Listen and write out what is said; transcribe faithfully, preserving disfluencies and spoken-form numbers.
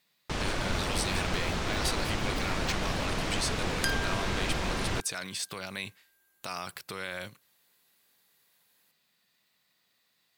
hrozně hrběj. A já se taky kolikrát načapám, ale tím, že se ten monitor dávám vejš podle ty speciální stojany, tak to je